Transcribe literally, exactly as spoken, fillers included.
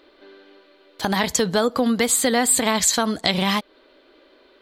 Van harte welkom, beste luisteraars van Radio